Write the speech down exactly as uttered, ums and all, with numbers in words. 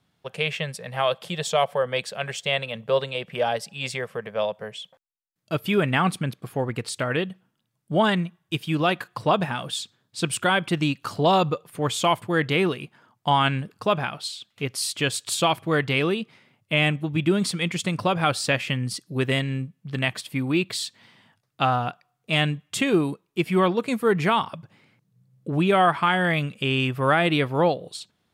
applications, and how Akita software makes understanding and building A P Is easier for developers. A few announcements before we get started. One, if you like Clubhouse, subscribe to the Club for Software Daily on Clubhouse. It's just Software Daily, and we'll be doing some interesting Clubhouse sessions within the next few weeks. Uh, and two, if you are looking for a job, we are hiring a variety of roles.